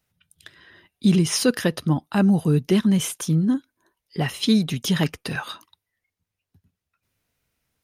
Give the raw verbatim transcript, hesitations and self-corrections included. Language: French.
Il est secrètement amoureux d'Ernestine, la fille du directeur.